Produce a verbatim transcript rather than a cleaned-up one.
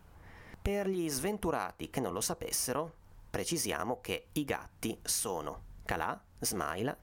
Per gli sventurati che non lo sapessero, precisiamo che i gatti sono Calà, Smaila,